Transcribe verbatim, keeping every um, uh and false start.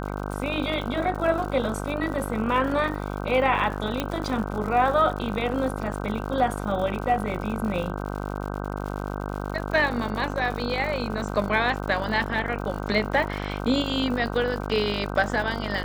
Sí, yo, yo recuerdo que los fines de semana era atolito champurrado y ver nuestras películas favoritas de Disney. Esta mamá sabía y nos compraba hasta una jarra completa y me acuerdo que pasaban en la